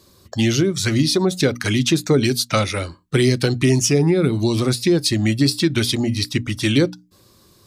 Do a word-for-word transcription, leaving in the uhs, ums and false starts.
ниже в зависимости от количества лет стажа. При этом пенсионеры в возрасте от семидесяти до семидесяти пяти лет